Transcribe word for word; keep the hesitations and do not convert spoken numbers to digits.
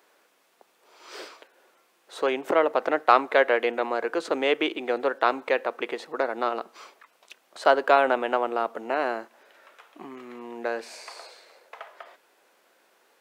So இன்ஃப்ராவில் பார்த்தோன்னா Tomcat அப்படின்ற மாதிரி இருக்குது. ஸோ மேபி இங்கே வந்து ஒரு டாம்கேட் அப்ளிகேஷன் கூட ரன் ஆகலாம். ஸோ அதுக்காக நம்ம என்ன பண்ணலாம் அப்படின்னா இந்த